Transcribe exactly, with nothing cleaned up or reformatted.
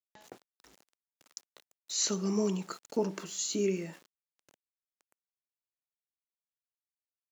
соломоник корпус сирия